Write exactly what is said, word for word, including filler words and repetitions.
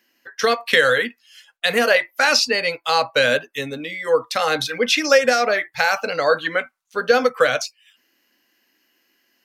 Trump carried, and had a fascinating op-ed in the New York Times in which he laid out a path and an argument for Democrats.